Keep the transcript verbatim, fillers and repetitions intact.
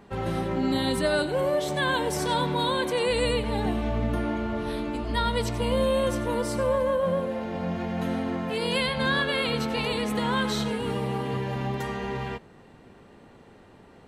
Не залиш на самоті, і навіть крізь грозу, і навіть крізь дощі.